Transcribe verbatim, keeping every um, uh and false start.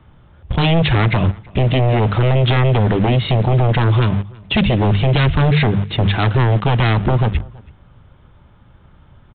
欢迎查找并订阅 Common Gender 的微信公众账号，具体的添加方式请查看各大播客平台。